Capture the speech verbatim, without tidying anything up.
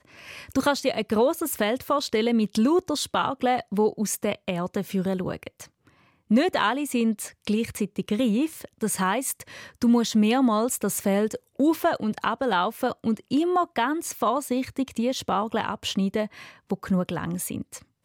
Du kannst dir ein grosses Feld vorstellen mit lauter Spargeln, die aus der Erde schauen. Nicht alle sind gleichzeitig reif. Das heisst, du musst mehrmals das Feld auf- und runterlaufen und immer ganz vorsichtig die Spargel abschneiden, die genug lang sind.